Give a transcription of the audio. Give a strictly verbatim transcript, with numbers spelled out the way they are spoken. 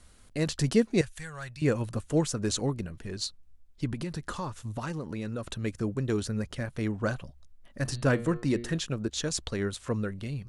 And to give me a fair idea of the force of this organ of his, he began to cough violently enough to make the windows in the cafe rattle, and to divert the attention of the chess players from their game.